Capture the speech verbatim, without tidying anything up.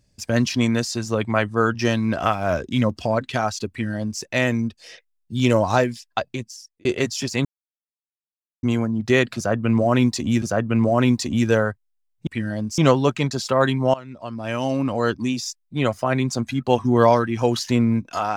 mentioning this is like my virgin, uh, you know, podcast appearance. And, you know, I've, it's, it's just interesting to me when you did, because I'd been wanting to either, I'd been wanting to either appearance, you know, look into starting one on my own, or at least, you know, finding some people who are already hosting, uh,